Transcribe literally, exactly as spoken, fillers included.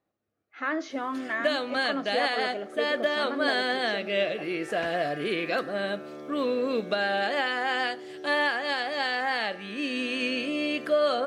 Han Xiong-nan es conocida por lo que los críticos llaman la